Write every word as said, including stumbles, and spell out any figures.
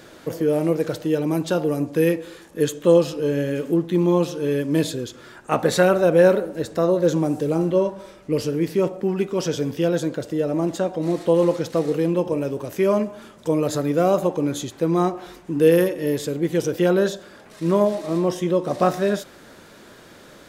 Los ciudadanos de Castilla-La Mancha durante estos eh, últimos eh, meses, a pesar de haber estado desmantelando los servicios públicos esenciales en Castilla-La Mancha, como todo lo que está ocurriendo con la educación, con la sanidad o con el sistema de eh, servicios sociales, no hemos sido capaces